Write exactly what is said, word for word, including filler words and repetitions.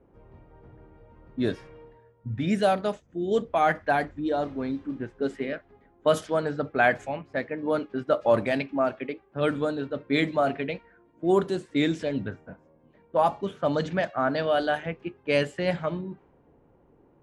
Yes, these are the four parts that we are going to discuss here. First one is the platform, second one is the organic marketing, third one is the paid marketing, fourth is sales and business. तो आपको समझ में आने वाला है कि कैसे हम